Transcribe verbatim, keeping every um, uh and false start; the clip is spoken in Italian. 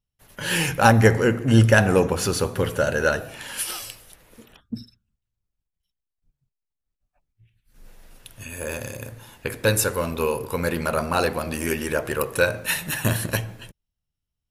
Anche que- il cane lo posso sopportare, dai. Eh, e pensa quando, come rimarrà male quando io gli rapirò te.